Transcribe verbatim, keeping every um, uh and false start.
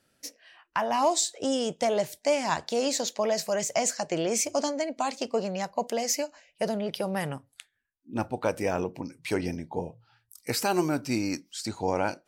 αλλά ως η τελευταία και ίσως πολλές φορές έσχατη λύση όταν δεν υπάρχει οικογενειακό πλαίσιο για τον ηλικιωμένο. Να πω κάτι άλλο που είναι πιο γενικό. Αισθάνομαι ότι στη χώρα